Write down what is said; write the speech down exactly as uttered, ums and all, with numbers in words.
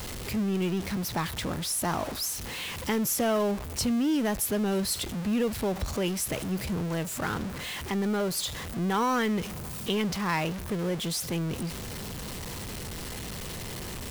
community comes back to ourselves. And so to me, that's the most beautiful place that you can live from, and the most non-anti-religious thing that you